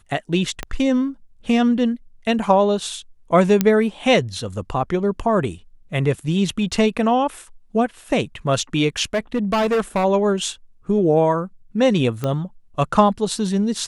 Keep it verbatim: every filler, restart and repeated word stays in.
At least Pym, Hampden, and Hollis are the very heads of the popular party, and if these be taken off, what fate must be expected by their followers, who are, many of them, accomplices in this